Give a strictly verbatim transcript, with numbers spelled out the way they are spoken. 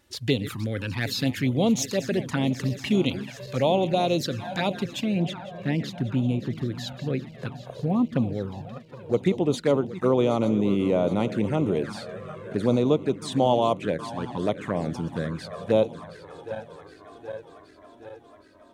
It's been for more than half a century, one step at a time computing. But all of that is about to change thanks to being able to exploit the quantum world. What people discovered early on in the uh, nineteen hundreds is when they looked at small objects like electrons and things, that